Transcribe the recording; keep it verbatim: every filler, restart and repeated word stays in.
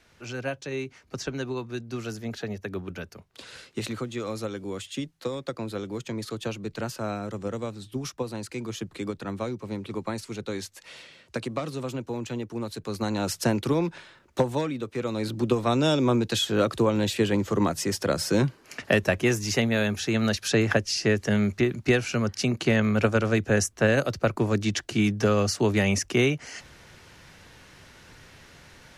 że raczej potrzebne byłoby duże zwiększenie tego budżetu. Jeśli chodzi o zaległości, to taką zaległością jest chociażby trasa rowerowa wzdłuż poznańskiego szybkiego tramwaju. Powiem tylko Państwu, że to jest takie bardzo ważne połączenie północy Poznania z centrum. Powoli dopiero ono jest budowane, ale mamy też aktualne, świeże informacje z trasy. E, tak jest. Dzisiaj miałem przyjemność przejechać się tym pi- pierwszym odcinkiem rowerowej P S T od Parku Wodziczki do Słowiańskiej.